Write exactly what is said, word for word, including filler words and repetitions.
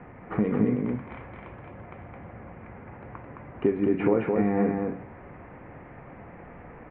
Clean. Gives you the choice and